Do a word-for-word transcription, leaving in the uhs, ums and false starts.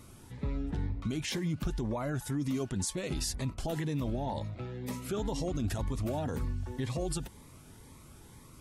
Make sure you put the wire through the open space and plug it in the wall. Fill the holding cup with water. It holds a